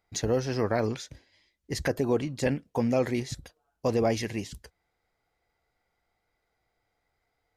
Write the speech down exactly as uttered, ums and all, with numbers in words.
Les canceroses orals es categoritzen com d'alt risc o de baix risc.